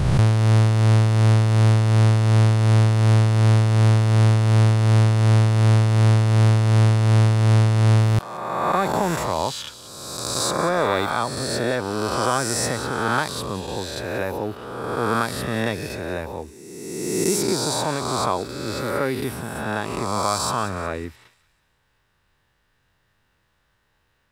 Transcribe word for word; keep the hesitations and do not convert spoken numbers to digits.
Contrast, square wave output level is either set at the maximum positive level or the maximum negative level. This gives a sonic result that is very different from that given by a sine wave.